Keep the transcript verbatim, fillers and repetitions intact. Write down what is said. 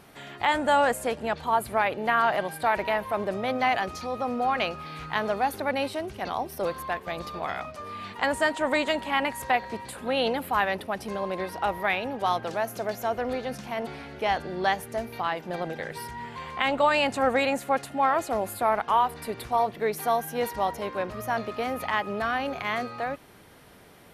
And though it's taking a pause right now, it'll start again from the midnight until the morning. And the rest of our nation can also expect rain tomorrow. And the central region can expect between five and twenty millimeters of rain, while the rest of our southern regions can get less than five millimeters. And going into our readings for tomorrow, so we'll start off to twelve degrees Celsius, while Daegu and Busan begins at nine and thirteen.